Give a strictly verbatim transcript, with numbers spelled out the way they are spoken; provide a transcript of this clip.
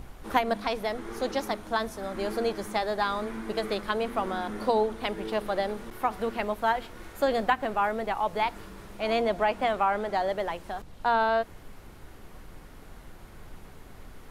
Climatize them. So just like plants, you know, they also need to settle down because they come in from a cold temperature for them. Frogs do camouflage. So in a dark environment, they're all black. And then in a brighter environment, they're a little bit lighter. Uh,